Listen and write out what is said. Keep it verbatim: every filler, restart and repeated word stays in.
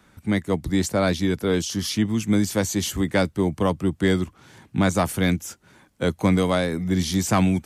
como é que ele podia estar a agir através dos seus discípulos, mas isso vai ser explicado pelo próprio Pedro mais à frente, quando ele vai dirigir-se à